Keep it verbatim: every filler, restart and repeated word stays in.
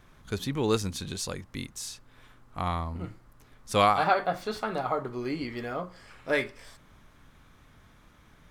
because people listen to just like beats. Um, hmm. So I, I I just find that hard to believe, you know, like